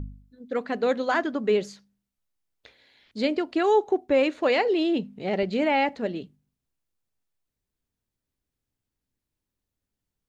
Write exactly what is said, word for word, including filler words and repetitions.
Um trocador do lado do berço. Gente, o que eu ocupei foi ali, era direto ali.